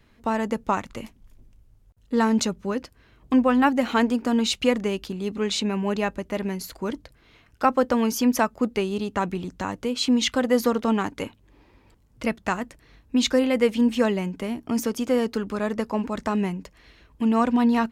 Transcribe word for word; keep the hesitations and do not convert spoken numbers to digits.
pară departe. La început, un bolnav de Huntington își pierde echilibrul și memoria pe termen scurt, capătă un simț acut de iritabilitate și mișcări dezordonate. Treptat, mișcările devin violente, însoțite de tulburări de comportament, uneori maniacale.